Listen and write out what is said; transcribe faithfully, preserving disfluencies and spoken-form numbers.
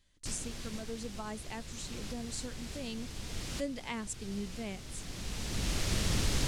to seek her mother's advice after she had done a certain thing than to ask in advance.